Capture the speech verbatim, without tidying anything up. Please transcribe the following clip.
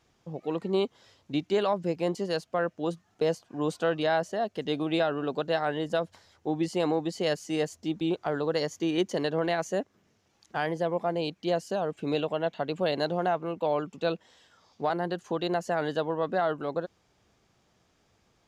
সকলোখিনি detail of vacancies as per post best roaster দিয়া আছে কেটেগৰী আৰু লগতে আনৰিজাৰ্ভ অ' বি চি এম অ' বি চি এছ চি এছ টি পি আৰু লগতে এছ টি এইচ এনেধৰণে আছে আনৰিজাৰ্ভৰ কাৰণে এইট্টি আছে আৰু ফিমেলৰ কাৰণে থাৰ্টি ফ'ৰ এনেধৰণে আপোনালোকৰ all total one hundred fourteen আছে আনৰিজাৰ্ভৰ বাবে আৰু লগতে